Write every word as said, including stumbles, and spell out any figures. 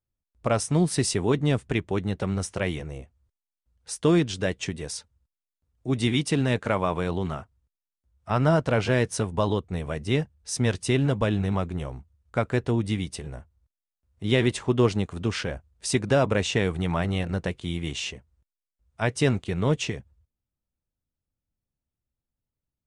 Проснулся сегодня в приподнятом настроении. Стоит ждать чудес. Удивительная кровавая луна. Она отражается в болотной воде смертельно больным огнем. Как это удивительно. Я ведь художник в душе, всегда обращаю внимание на такие вещи. Оттенки ночи,